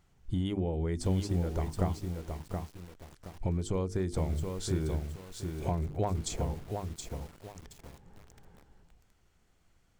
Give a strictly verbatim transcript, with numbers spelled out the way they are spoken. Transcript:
以我为中心的祷告。我们说这种是妄妄求，妄求。